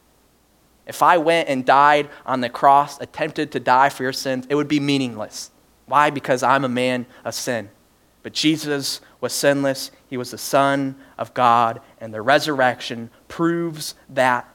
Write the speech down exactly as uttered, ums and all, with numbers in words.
If I went and died on the cross, attempted to die for your sins, it would be meaningless. Why? Because I'm a man of sin. But Jesus was sinless. He was the Son of God, and the resurrection proves that